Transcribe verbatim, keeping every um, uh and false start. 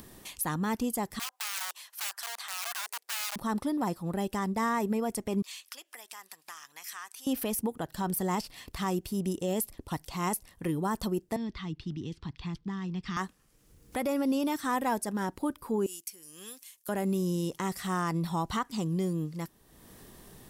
สามารถที่จะเข้าไปฝากคำถามหรือติดตามความเคลื่อนไหวของรายการได้ไม่ว่าจะเป็นคลิปรายการต่างๆนะคะที่ เฟซบุ๊ก ดอท คอม สแลช ไทย พี บี เอส พอดแคสต์ หรือว่า Twitter ไทย พี บี เอส Podcast ได้นะคะประเด็นวันนี้นะคะเราจะมาพูดคุยถึงกรณีอาคารหอพักแห่งหนึ่งนะ